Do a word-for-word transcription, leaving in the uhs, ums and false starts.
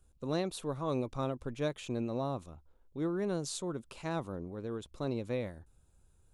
The lamps were hung upon a projection in the lava. We were in a sort of cavern where there was plenty of air.